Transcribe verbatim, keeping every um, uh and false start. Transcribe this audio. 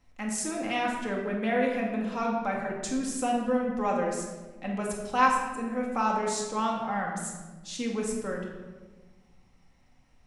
And soon after, when Mary had been hugged by her two sunburned brothers and was clasped in her father's strong arms, she whispered,